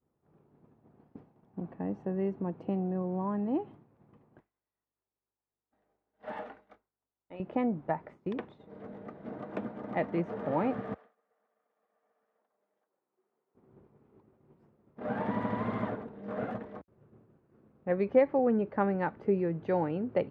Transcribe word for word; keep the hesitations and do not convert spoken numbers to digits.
Okay, so there's my ten mil line there. Now you can backstitch at this point. Now be careful when you're coming up to your join that